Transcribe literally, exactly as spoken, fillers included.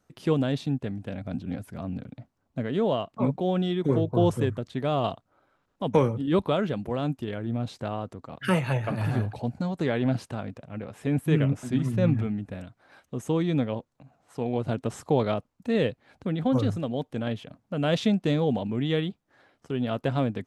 企業内申点みたいな感じのやつがあるんだよね。なんか要はあ、は向こうにいるい高校生たちが、まあ、はい。よくあるじゃん、ボランティアやりましたとか、はいはいはい学はい。業こんなことやりましたみたいな、あるいは先生からのうんうんう推薦んうん。文みたいな、そういうのが総合されたスコアがあって、でも日本人はそんなはい。持ってないじゃん。だから内申点をまあ無理やりそれに当てはめて